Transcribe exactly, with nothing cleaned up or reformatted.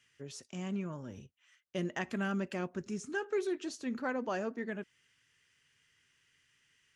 annually in economic output. These numbers are just incredible. I hope you're going to